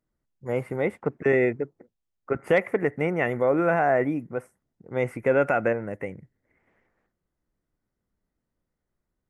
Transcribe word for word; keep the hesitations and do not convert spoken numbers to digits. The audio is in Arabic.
ماشي ماشي، كنت كنت كنت شاك في الاتنين يعني، بقول لها ليك بس. ماشي كده، تعادلنا تاني.